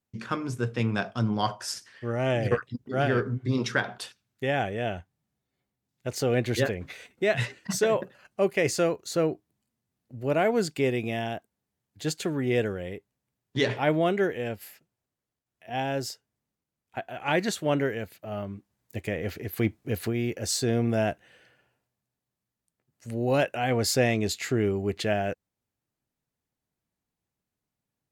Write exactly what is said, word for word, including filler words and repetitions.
becomes the thing that unlocks right, your, right. your being trapped. Yeah, yeah. That's so interesting. Yeah. yeah. So, okay, so so what I was getting at, just to reiterate, yeah, I wonder if as I, I just wonder if um okay, if if we if we assume that what I was saying is true, which at